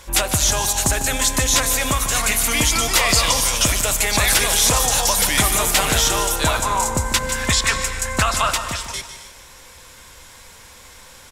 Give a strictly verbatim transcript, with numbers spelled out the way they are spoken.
Zahlt sich aus, seitdem ich den Scheiß hier mach, geht für mich nur geradeaus. Spielt das Game als Leben Schau, was du kannst, das kann ich auch. Ich geb Gas, was